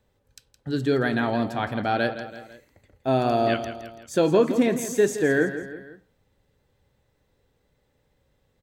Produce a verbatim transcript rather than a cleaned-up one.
I'll just do it right now while I'm talking about it. Uh, yep, yep, yep. So Bo-Katan's sister